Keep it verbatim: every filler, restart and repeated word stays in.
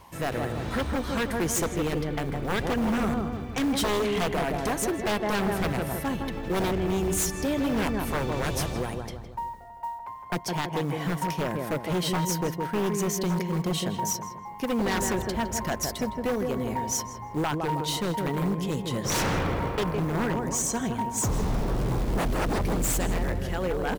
Veteran Purple Heart recipient and working mom, M J Haggard doesn't back down from a fight when it means standing up for what's right. Attacking healthcare for patients with pre-existing conditions, giving massive tax cuts to billionaires, locking children in cages, ignoring science. Republican Senator Kelly Lefty